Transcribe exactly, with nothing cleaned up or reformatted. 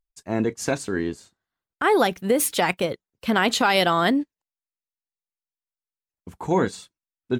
and accessories. I like this jacket. Can I try it on? Of course. The